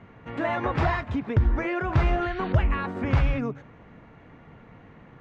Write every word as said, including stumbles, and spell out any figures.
Glamour back, keep it real to real in the way I feel.